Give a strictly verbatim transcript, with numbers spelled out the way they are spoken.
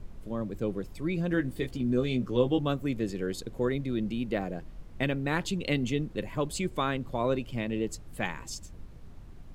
platform with over three hundred fifty million global monthly visitors, according to Indeed data, and a matching engine that helps you find quality candidates fast.